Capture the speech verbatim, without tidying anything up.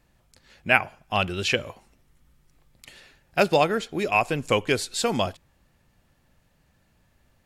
Now, on to the show. As bloggers, we often focus so much